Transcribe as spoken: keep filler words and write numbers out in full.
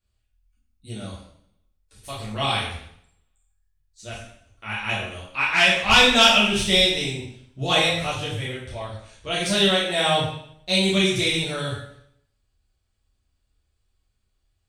you know, fucking ride. So that, I, I don't know. I, I, I'm not understanding why Epcot's your favorite park. But I can tell you right now, anybody dating her